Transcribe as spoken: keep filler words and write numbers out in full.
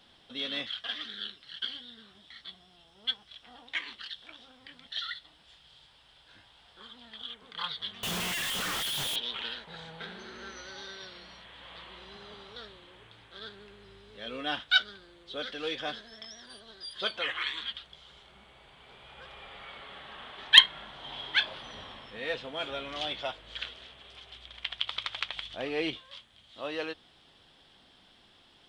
Viene. Ya, Luna, suéltelo, hija. Suéltalo. Eso, muérdalo nomás, hija. Ahí, ahí. No, ya le...